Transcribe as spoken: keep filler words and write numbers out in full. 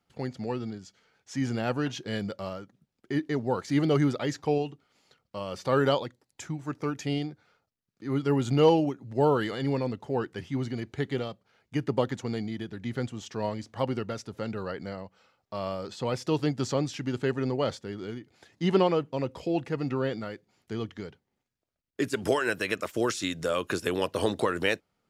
points more than his season average, and uh, it, it works. Even though he was ice cold, uh, started out like two for thirteen, it was, there was no worry, anyone on the court, that he was going to pick it up, get the buckets when they need it. Their defense was strong. He's probably their best defender right now. Uh, so I still think the Suns should be the favorite in the West. They, they even on a on a cold Kevin Durant night, they looked good. It's important that they get the four seed though, because they want the home court advantage.